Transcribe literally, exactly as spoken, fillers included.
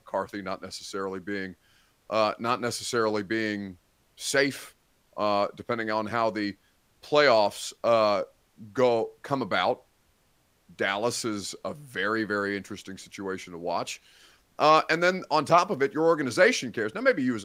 McCarthy not necessarily being uh, not necessarily being safe, uh, depending on how the playoffs uh, go come about. Dallas is a very, very interesting situation to watch. Uh, and then on top of it, your organization cares. Now, maybe you as